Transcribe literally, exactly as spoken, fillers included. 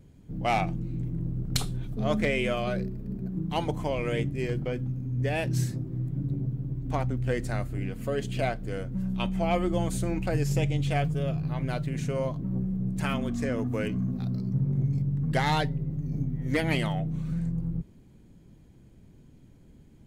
Wow. Okay, y'all. I'm gonna call it right there, but that's Poppy Playtime for you. The first chapter. I'm probably gonna soon play the second chapter. I'm not too sure. Time will tell, but God damn.